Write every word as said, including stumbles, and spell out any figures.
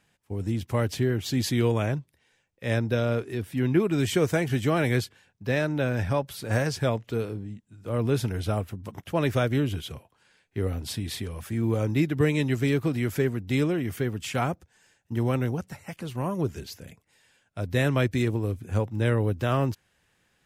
for these parts here of C C O land. And uh, if you're new to the show, thanks for joining us. Dan uh, helps has helped uh, our listeners out for twenty-five years or so here on C C O. If you uh, need to bring in your vehicle to your favorite dealer, your favorite shop, and you're wondering what the heck is wrong with this thing, uh, Dan might be able to help narrow it down.